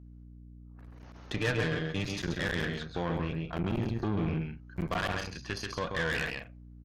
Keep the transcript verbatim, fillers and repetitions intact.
Together, these two areas form the Ames-Boone Combined Statistical Area.